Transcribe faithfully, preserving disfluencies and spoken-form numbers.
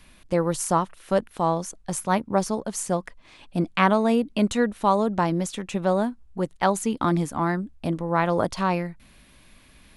There were soft footfalls, a slight rustle of silk, and Adelaide entered, followed by Mister Travilla, with Elsie on his arm, in bridal attire.